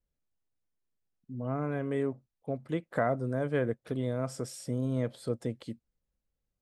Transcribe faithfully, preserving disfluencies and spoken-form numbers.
Mano, é meio complicado, né, velho? Criança assim, a pessoa tem que